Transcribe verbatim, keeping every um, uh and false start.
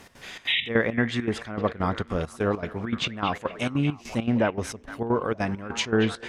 Their energy is kind of like an octopus. They're like reaching out for anything that will support or that nurtures